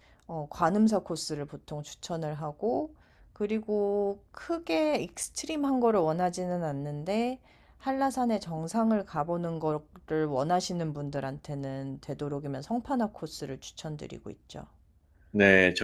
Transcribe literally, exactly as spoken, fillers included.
어, 관음사 코스를 보통 추천을 하고, 그리고 크게 익스트림한 거를 원하지는 않는데 한라산의 정상을 가보는 거를 원하시는 분들한테는 되도록이면 성판화 코스를 추천드리고 있죠. 네,